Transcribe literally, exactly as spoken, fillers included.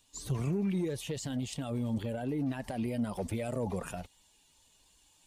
სრულიად შესანიშნავი მომღერალი ნატალია ნაყოფია, როგორ ხარ?